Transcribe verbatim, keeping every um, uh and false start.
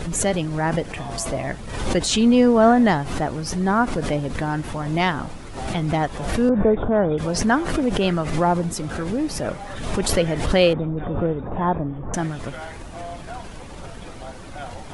and setting rabbit traps there, but she knew well enough that was not what they had gone for now, and that the food they carried was not for the game of Robinson Crusoe, which they had played in the deserted cabin the summer before.